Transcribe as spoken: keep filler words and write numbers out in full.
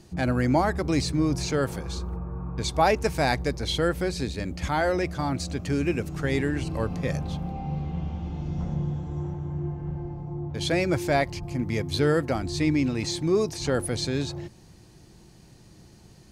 and a remarkably smooth surface, despite the fact that the surface is entirely constituted of craters or pits. The same effect can be observed on seemingly smooth surfaces